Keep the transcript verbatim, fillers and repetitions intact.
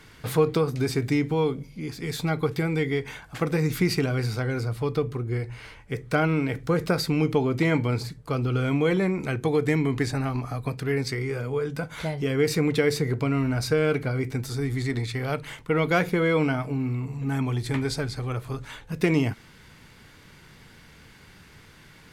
Fotos de ese tipo, es, es una cuestión de que, aparte es difícil a veces sacar esas fotos porque están expuestas muy poco tiempo. Cuando lo demuelen, al poco tiempo empiezan a, a construir enseguida de vuelta. Claro. Y hay veces, muchas veces que ponen una cerca, ¿viste? Entonces es difícil en llegar. Pero cada vez que veo una, un, una demolición de esa, le saco la foto. Las tenía.